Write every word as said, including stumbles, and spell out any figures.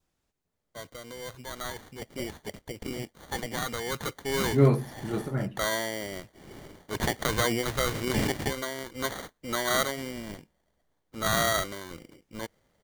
Tentando ordenar isso daqui, tem que estar ligado a outra coisa. Justo, justamente. Então, eu tinha que fazer alguns ajustes que não, não, não eram na, no, no